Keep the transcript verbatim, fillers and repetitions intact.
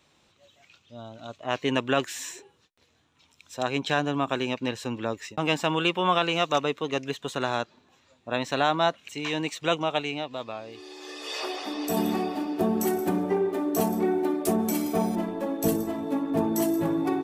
Yan, at atin na vlogs sa aking channel mga Kalingap, Nelson Vlogs. Hanggang sa muli po mga Kalingap, bye bye po, God bless po sa lahat. Maraming salamat, see you next vlog mga Kalingap, bye bye.